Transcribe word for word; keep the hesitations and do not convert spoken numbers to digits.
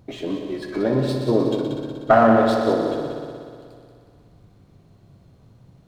Is Glenys Thornton, Baroness Thornton.